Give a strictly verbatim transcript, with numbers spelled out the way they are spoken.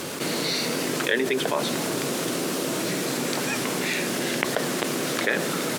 Anything's possible. Okay.